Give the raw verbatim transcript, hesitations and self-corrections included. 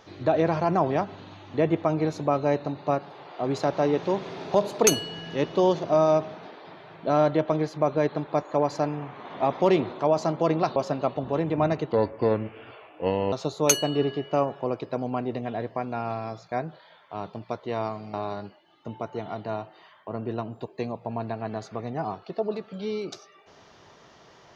daerah Ranau ya. Dia dipanggil sebagai tempat uh, wisata iaitu hot spring, iaitu uh, uh, dia panggil sebagai tempat kawasan uh, Poring, kawasan Poring lah, kawasan Kampung Poring, di mana kita akan uh, sesuaikan diri kita kalau kita mau mandi dengan air panas kan, uh, tempat yang uh, tempat yang ada orang bilang untuk tengok pemandangan dan sebagainya. Uh, kita boleh pergi